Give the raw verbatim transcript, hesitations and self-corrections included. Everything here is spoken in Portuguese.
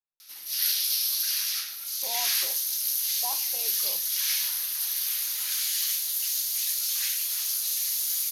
Pronto, tá feito.